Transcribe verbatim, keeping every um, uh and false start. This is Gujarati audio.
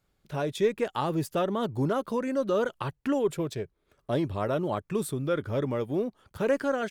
થાય છે કે આ વિસ્તારમાં ગુનાખોરીનો દર આટલો ઓછો છે. અહીં ભાડાનું આટલું સુંદર ઘર મળવું ખરેખર આશ્ચર્યજનક છે!